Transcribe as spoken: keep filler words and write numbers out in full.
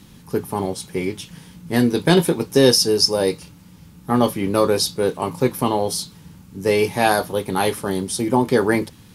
ClickFunnels page. And the benefit with this is, like, I don't know if you noticed, but on ClickFunnels they have like an iframe, so you don't get ranked